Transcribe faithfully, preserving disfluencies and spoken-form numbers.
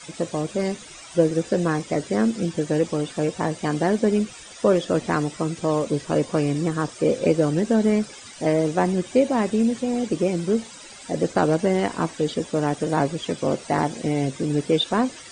ارتباط رادیوس مرکزی هم انتظار بارش‌های پراکنده رو داریم. بارش‌ها کماکان تا روزهای پایانی هفته ادامه داره و نکته بعدی اینه که دیگه امروز به سبب افزایش سرعت وزش باد در جنوب کشور